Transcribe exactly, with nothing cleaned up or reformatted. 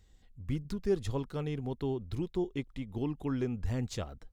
বিদ্যুতের ঝলকানির মতো দ্রুত একটি গোল করলেন ধ্যানচাঁদ।